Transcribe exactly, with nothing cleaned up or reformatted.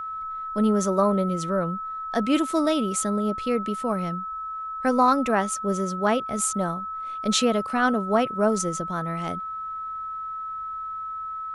When he was alone in his room, a beautiful lady suddenly appeared before him. Her long dress was as white as snow, and she had a crown of white roses upon her head.